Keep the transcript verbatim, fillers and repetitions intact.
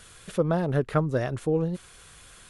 if a man had come there and fallen